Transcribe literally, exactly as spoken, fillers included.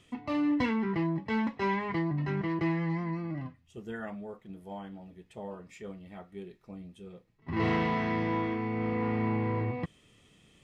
So there I'm working the volume on the guitar and showing you how good it cleans up.